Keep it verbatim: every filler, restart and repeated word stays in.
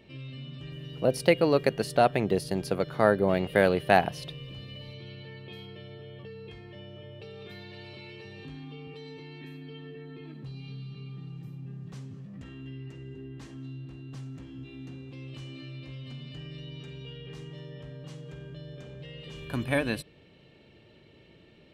Let's take a look at the stopping distance of a car going fairly fast. Compare this